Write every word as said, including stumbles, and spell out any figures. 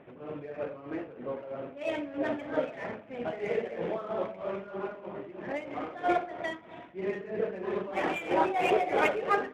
Colombia normalmente no pagan. Sí, en una mensualidad. Sí. Así es, como no, no, no, no, no. A ver, ¿todo está? Y el centro tenemos...